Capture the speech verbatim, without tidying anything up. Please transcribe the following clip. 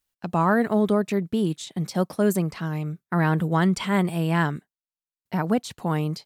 a bar in Old Orchard Beach until closing time around one ten a.m., at which point